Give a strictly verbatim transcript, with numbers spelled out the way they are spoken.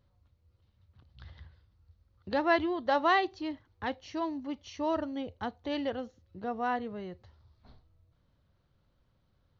Говорю, давайте, о чем вы, черный отель разговаривает.